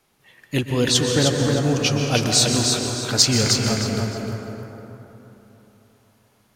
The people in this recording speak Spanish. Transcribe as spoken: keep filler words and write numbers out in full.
El poder supera por mucho al de Saluk, casi derrotado.